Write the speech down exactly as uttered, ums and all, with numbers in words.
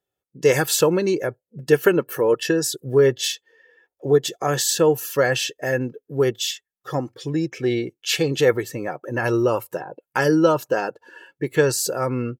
they have so many uh, different approaches, which which are so fresh and which completely change everything up. And I love that. I love that because um,